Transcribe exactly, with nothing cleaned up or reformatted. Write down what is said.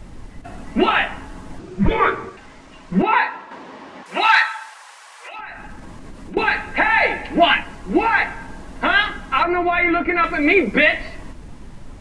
What? What? What? What? What? What? Hey! What? What? Huh? I don't know why you're looking up at me, bitch!